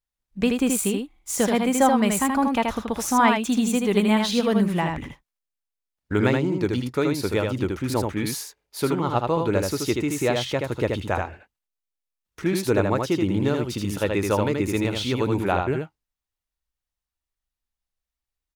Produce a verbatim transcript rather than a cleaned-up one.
B T C, serait désormais cinquante-quatre pour cent à utiliser de l'énergie renouvelable. Le mining de Bitcoin se verdit de plus en plus, selon un rapport de la société C H quatre Capital. Plus de la moitié des mineurs utiliseraient désormais des énergies renouvelables.